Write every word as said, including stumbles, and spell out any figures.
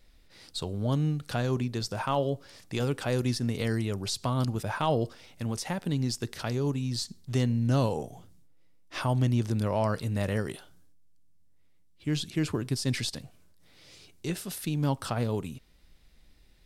So one coyote does the howl, the other coyotes in the area respond with a howl, and what's happening is the coyotes then know how many of them there are in that area. Here's, here's where it gets interesting. If a female coyote